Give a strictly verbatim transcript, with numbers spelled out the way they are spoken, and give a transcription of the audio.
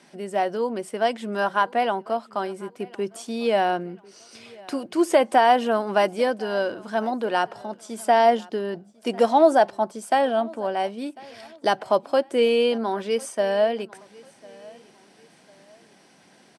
des ados, mais c'est vrai que je me rappelle encore quand ils étaient petits, euh, tout, tout cet âge, on va dire, de vraiment de l'apprentissage, de, des grands apprentissages hein, pour la vie, la propreté, manger seul, et cetera.